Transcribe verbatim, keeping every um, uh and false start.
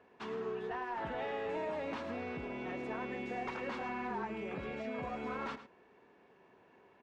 You like crazy. As time is passing by, I can't get you off my